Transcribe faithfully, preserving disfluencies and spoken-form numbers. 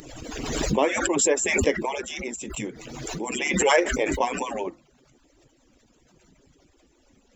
Bioprocessing Technology Institute, Woodley Drive and Palmer Road.